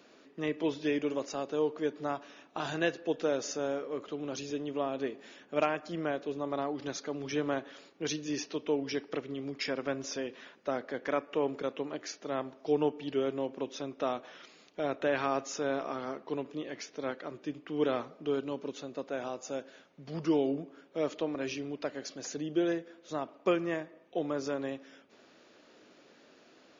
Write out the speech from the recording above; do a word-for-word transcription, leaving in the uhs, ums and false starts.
nejpozději do dvacátého května a hned poté se k tomu nařízení vlády vrátíme. To znamená, už dneska můžeme říct s jistotou, že k prvnímu červenci tak kratom, kratom extra, konopí do jednoho procenta T H C a konopný extrakt antintura do jednoho procenta T H C budou v tom režimu tak, jak jsme slíbili, to znamená plně omezeny.